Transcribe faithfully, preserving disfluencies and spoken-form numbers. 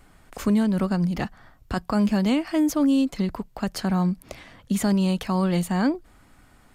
구 년으로 갑니다. 박광현의 한 송이 들국화처럼, 이선희의 겨울 애상,